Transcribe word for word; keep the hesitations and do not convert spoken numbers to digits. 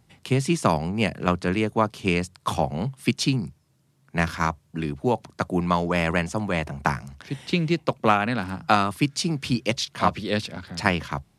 เคสที่สองเนี่ยเราจะเรียกว่าเคสของฟิชชิ่งนะครับหรือพวกตระกูลมัลแวร์แรนซัมแวร์ต่างๆฟิชชิ่งที่ตกปลานี่แหละฮะเอ่อฟิชชิ่ง พี เอช ครับ พี เอช ใช่ครับ